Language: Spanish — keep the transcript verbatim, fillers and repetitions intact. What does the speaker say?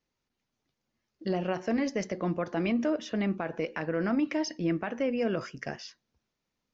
Las razones de este comportamiento son en parte agronómicas y en parte biológicas.